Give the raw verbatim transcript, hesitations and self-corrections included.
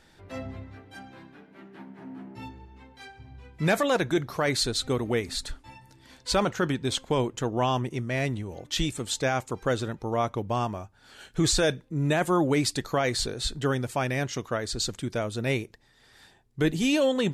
Never let a good crisis go to waste. Some attribute this quote to Rahm Emanuel, chief of staff for President Barack Obama, who said, "Never waste a crisis" during the financial crisis of two thousand eight. But he only